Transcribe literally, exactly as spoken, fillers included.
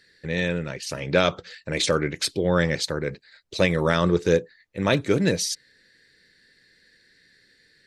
in and I signed up and I started exploring. I started playing around with it. And my goodness,